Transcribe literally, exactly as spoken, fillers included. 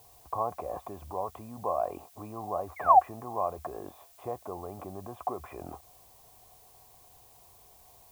Podcast is brought to you by Real Life Captioned Eroticas. Check the link in the description.